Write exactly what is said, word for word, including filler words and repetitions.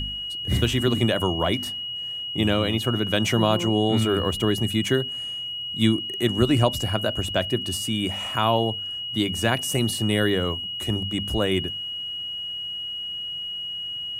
especially if you're looking to ever write, you know, any sort of adventure modules mm-hmm. or, or stories in the future, you it really helps to have that perspective to see how the exact same scenario can be played